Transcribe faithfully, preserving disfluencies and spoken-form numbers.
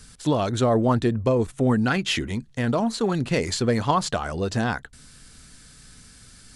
Slugs are wanted both for night shooting and also in case of a hostile attack.